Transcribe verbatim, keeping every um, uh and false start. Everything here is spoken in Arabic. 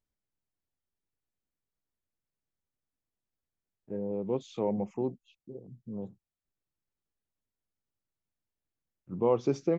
آه، بص هو المفروض الباور سيستم